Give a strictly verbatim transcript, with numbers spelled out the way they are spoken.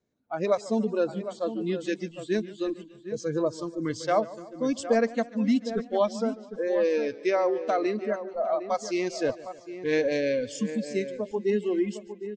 A relação do Brasil com os Estados Unidos é de duzentos anos, essa relação comercial. Então, a gente espera que a política possa é, ter a, o talento e a, a paciência é, é, suficiente para poder resolver isso.